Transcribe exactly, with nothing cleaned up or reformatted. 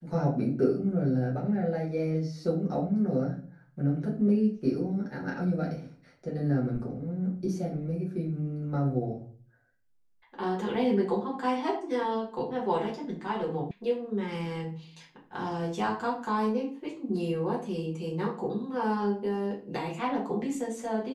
khoa học viễn tưởng rồi là bắn ra laser súng ống rồi á. Mình không thích mấy cái kiểu ảo ảo như vậy, cho nên là mình cũng ít xem mấy cái phim Marvel. Ờ, thật ra thì mình cũng không coi hết ờ, của Marvel đó, chắc mình coi được một, nhưng mà ờ, do có coi Netflix nhiều á thì thì nó cũng ờ, ờ, đại khái là cũng biết sơ sơ